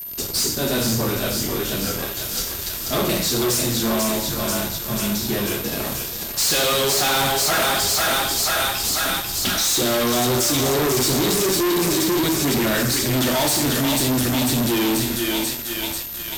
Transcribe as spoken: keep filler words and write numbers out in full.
That doesn't put it as English under that. Okay, so those things are all uh, coming together there. So, uh, alright, alright, alright, alright. So, uh, let's see, what are we? So these are the three things we do with three yards, and these are also the three things that we can do